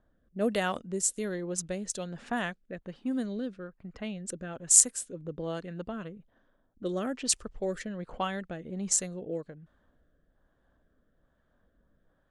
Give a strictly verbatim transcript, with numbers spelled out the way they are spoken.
No doubt this theory was based on the fact that the human liver contains about a sixth of the blood in the body, the largest proportion required by any single organ.